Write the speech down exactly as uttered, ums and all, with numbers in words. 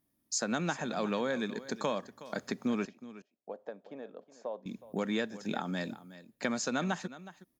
سنمنح الأولوية للابتكار التكنولوجي والتمكين الاقتصادي وريادة الأعمال، كما سنمنح